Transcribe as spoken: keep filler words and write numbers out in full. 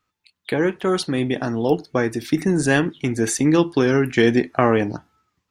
Characters may be unlocked by defeating them in the single-player Jedi Arena.